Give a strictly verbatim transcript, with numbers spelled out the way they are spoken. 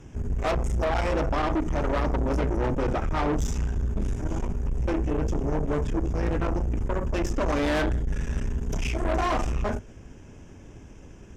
Up flying a Bobby pet around the lizard a little bit of the house. I don't think it's a World War Two plane, and I'm looking for a place to land. Sure enough, I